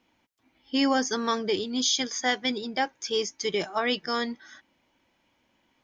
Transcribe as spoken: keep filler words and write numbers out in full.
He was among the initial seven inductees to the Oregon